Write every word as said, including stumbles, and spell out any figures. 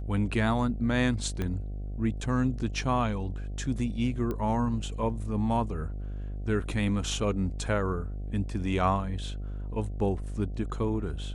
When gallant Manston returned the child to the eager arms of the mother, there came a sudden terror into the eyes of both the Dakotas.